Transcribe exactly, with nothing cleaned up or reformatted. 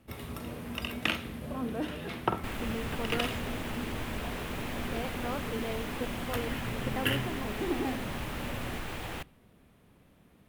Quando? Quando eu... É, nossa, ele é... Porque tá muito bom.